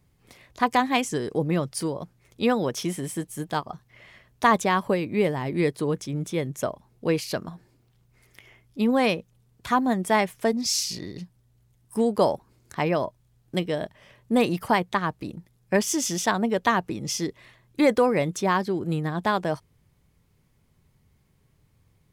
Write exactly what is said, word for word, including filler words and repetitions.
他刚开始我没有做，因为我其实是知道大家会越来越捉襟见肘。为什么？因为他们在分食 Google 还有那个那一块大饼，而事实上那个大饼是越多人加入，你拿到的